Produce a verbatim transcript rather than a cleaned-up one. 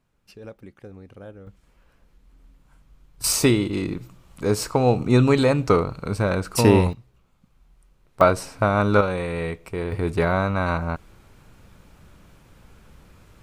Sí, la película es muy raro. Sí, es como, y es muy lento, o sea, es como Sí, pasa lo de que se llevan a